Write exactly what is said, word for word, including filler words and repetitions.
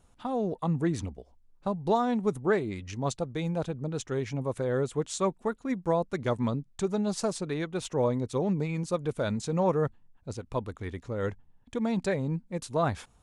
How unreasonable, how blind with rage must have been that administration of affairs which so quickly brought the government to the necessity of destroying its own means of defense in order, as it publicly declared, to maintain its life.